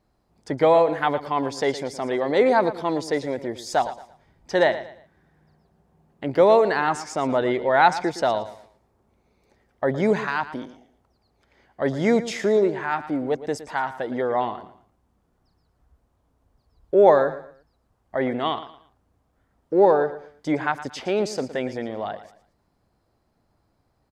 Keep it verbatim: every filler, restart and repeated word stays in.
to go out and have a conversation with somebody, or maybe have a conversation with yourself today, and go out and ask somebody, or ask yourself, are you happy? Are you truly happy with this path that you're on? Or are you not? Or do you have to change some things in your life?